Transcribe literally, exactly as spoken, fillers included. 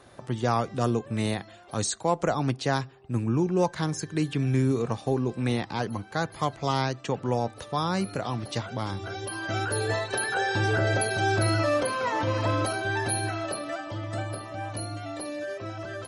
ប្រយោជន៍ដល់លោកអ្នកឲ្យស្គាល់ព្រះអង្គម្ចាស់និងលូតលាស់ខាងសេចក្តីជំនឿរហូតលោកអ្នកអាចបង្កើតផលផ្លែជាប់លាប់ថ្វាយព្រះអង្គម្ចាស់បាន